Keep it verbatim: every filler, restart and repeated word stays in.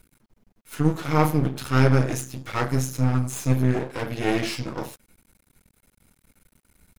Flughafenbetreiber ist die Pakistan Civil Aviation Authority.